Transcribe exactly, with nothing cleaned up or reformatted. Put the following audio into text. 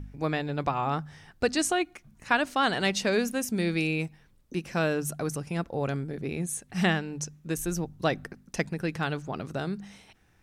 women in a bar, but just like kind of fun. And I chose this movie because I was looking up autumn movies, and this is like technically kind of one of them.